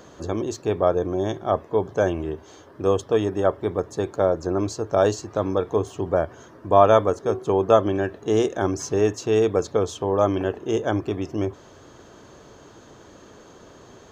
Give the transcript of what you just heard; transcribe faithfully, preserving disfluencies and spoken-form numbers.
हम इसके बारे में आपको बताएंगे। दोस्तों, यदि आपके बच्चे का जन्म सत्ताईस सितंबर को सुबह बारह बजकर चौदह मिनट ए एम से छः बजकर सोलह मिनट ए एम के बीच में